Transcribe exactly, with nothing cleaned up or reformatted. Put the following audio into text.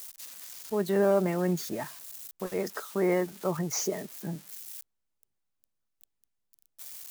我觉得没问题啊，我也我也都很闲，嗯。